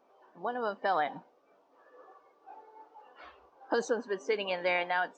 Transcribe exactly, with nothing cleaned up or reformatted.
One of them fell in. This one's been sitting in there, and now it's